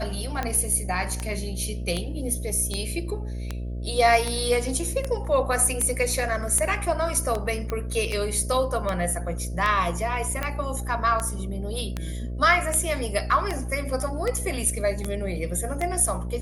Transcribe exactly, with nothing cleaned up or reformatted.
ali uma necessidade que a gente tem em específico, e aí a gente fica um pouco assim se questionando, será que eu não estou bem porque eu estou tomando essa quantidade? Ai, será que eu vou ficar mal se diminuir? Mas assim, amiga, ao mesmo tempo eu tô muito feliz que vai diminuir, você não tem noção, porque